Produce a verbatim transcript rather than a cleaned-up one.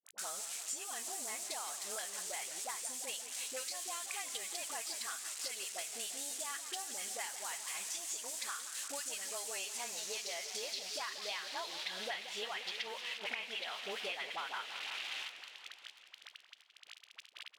集满共难调成了他们的一大心病。有商家看准这块市场，设立本地第一家专门的碗盘清洗工厂，不仅能够为餐饮业者节省下两到五成的洗碗支出。我看记者胡杰来报道。